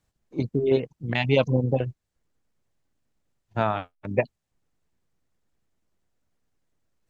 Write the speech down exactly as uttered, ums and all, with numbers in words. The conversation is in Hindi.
इसलिए मैं भी अपने अंदर, हाँ, ड-